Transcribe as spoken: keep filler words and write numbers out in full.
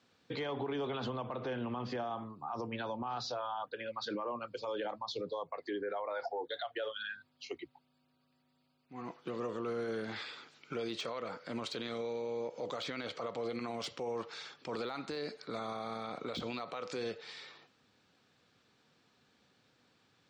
¿Qué ha ocurrido? Que en la segunda parte el Numancia ha dominado más, ha tenido más el balón, ha empezado a llegar más, sobre todo a partir de la hora de juego. ¿Qué ha cambiado en su equipo? Bueno, yo creo que lo he, lo he dicho ahora. Hemos tenido ocasiones para ponernos por, por delante. La, la segunda parte